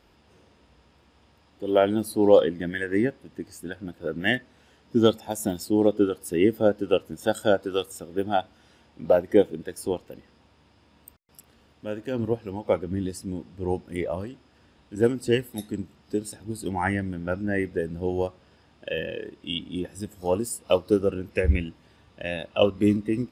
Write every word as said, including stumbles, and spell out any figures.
طلع لنا الصورة الجميلة ديت بالتكست اللي احنا كتبناه. تقدر تحسن الصورة، تقدر تسيفها، تقدر تنسخها، تقدر تستخدمها بعد كده في انتاج صور تانية. بعد كده بنروح لموقع جميل اسمه بروم اي اي. زي ما انت شايف ممكن تمسح جزء معين من مبنى يبدأ ان هو يحذفه خالص، او تقدر تعمل اوت بينتنج